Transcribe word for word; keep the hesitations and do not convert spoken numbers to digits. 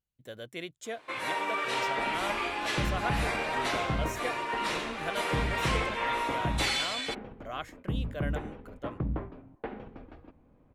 तदतिरिच्य वित्तकोशानां तपसः अनुदानस्य इन्धनतेलस्य इत्यादीनां राष्ट्रीकरणं कृतम्।